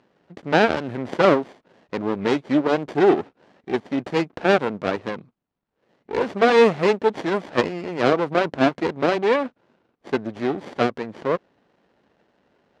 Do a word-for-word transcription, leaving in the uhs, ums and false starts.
It's man himself, and will make you one too, if you take pattern by him. Is my handkerchief hanging out of my pocket, mynheer? Said the Jew, stopping short.